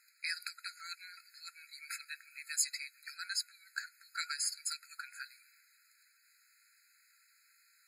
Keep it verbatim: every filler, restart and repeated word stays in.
Ehrendoktorwürden wurden ihm von den Universitäten Johannesburg, Bukarest und Saarbrücken verliehen.